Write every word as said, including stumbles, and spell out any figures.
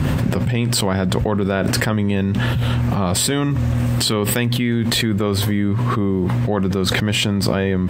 the paint, so I had to order that. It's coming in uh, soon. So thank you to those of you who ordered those commissions. I am